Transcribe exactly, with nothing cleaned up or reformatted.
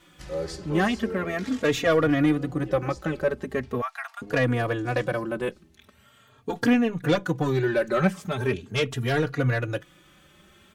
ஞாயிற்றுக்கிழமையன்று ரஷ்யாவுடன் இணைவது குறித்த மக்கள் கருத்து கேட்பு வாக்கெடுப்பு கிரைமியாவில் நடைபெற உள்ளது. உக்ரைனின் கிழக்கு பகுதியில் உள்ள டொனெட்ஸ்க் நகரில் நேற்று வியாழக்கிழமை நடந்த